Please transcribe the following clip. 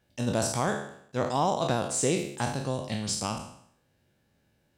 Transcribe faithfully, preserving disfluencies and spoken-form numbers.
And the best part? They're all about safe, ethical, and responsible.